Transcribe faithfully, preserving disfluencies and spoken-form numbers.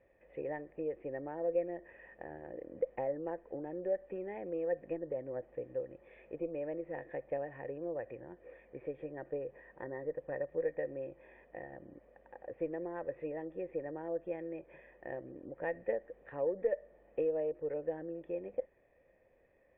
ශ්‍රී ලංකීය සිනමාව ගැන ඇල්මක් උනන්දුවක් තියෙන අය මේවත් ගැන දැනුවත් වෙන්න ඕනේ. ඉතින් මේවැනි සාකච්ඡාවල් හරීම වටිනවා. විශේෂයෙන් අපේ අනාගත පරපුරට මේ සිනමාව ශ්‍රී ලංකීය සිනමාව කියන්නේ මොකද්ද? කවුද ඒවයේ පුරෝගාමීන් කියන එක